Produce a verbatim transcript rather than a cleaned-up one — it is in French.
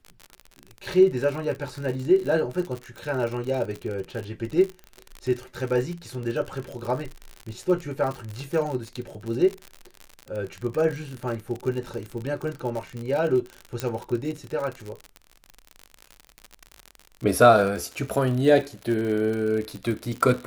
créer des agents I A personnalisés. Là, en fait, quand tu crées un agent I A avec euh, ChatGPT, c'est des trucs très basiques qui sont déjà préprogrammés. Mais si toi, tu veux faire un truc différent de ce qui est proposé, euh, tu peux pas juste... Enfin, il faut connaître, il faut bien connaître comment marche une I A, il faut savoir coder, et cetera. Tu vois. Mais ça, euh, si tu prends une I A qui te, qui te qui code